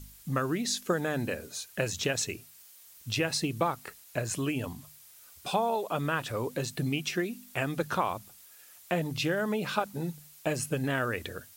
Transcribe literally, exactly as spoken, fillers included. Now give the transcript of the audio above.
Maurice Fernandez as Jesse, Jesse Buck as Liam, Paul Amato as Dimitri and the cop, and Jeremy Hutton as the narrator.